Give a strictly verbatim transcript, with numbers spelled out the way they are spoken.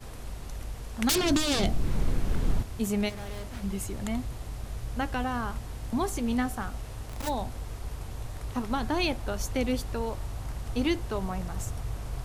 なのでいじめられたんですよね。だからもし皆さんも多分まあダイエットしてる人いると思います。